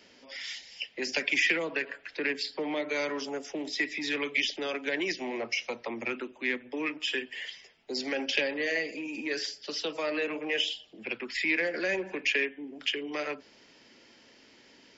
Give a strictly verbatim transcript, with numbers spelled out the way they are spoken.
Jest taki środek, który wspomaga różne funkcje fizjologiczne organizmu, na przykład tam redukuje ból czy zmęczenie i jest stosowany również w redukcji lęku, czy, czy ma